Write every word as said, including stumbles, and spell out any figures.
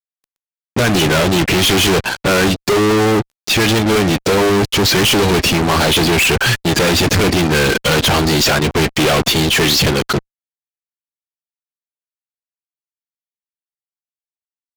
那你呢？你平时是呃都其实这些歌你都就随时都会听吗？还是就是你在一些特定的呃场景下你会比较听薛之谦的歌？